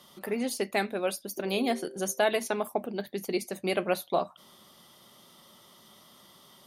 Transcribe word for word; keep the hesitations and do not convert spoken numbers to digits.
Кризисы, темпы его распространения застали самых опытных специалистов мира врасплох.